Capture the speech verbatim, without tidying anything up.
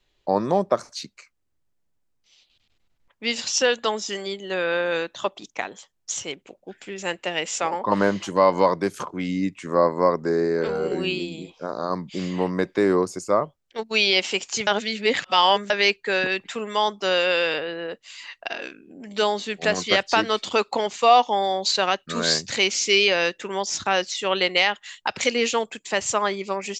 en Antarctique. Vivre seul dans une île euh, tropicale, c'est beaucoup plus Bon, intéressant. quand même, tu vas avoir des fruits, tu vas avoir des, euh, une, Oui, un- une bonne météo, c'est ça? oui, effectivement, vivre par exemple, avec euh, tout le monde euh, euh, dans une En place où il n'y a pas Antarctique. notre confort, on sera tous Ouais. stressés, euh, tout le monde sera sur les nerfs. Après, les gens, de toute façon, ils vont juste